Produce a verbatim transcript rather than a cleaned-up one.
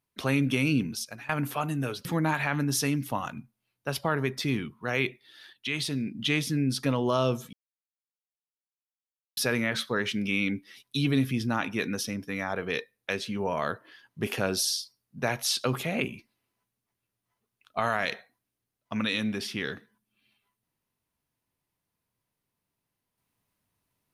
playing games and having fun in those. If we're not having the same fun, that's part of it too, right? Jason, Jason's going to love setting exploration game, even if he's not getting the same thing out of it as you are, because that's okay. All right. I'm going to end this here.